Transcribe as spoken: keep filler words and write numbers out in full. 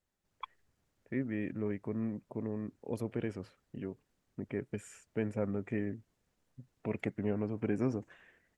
Sí, vi- lo vi con, con un oso perezoso. Y yo me quedé pues pensando que, ¿por qué tenía un oso perezoso?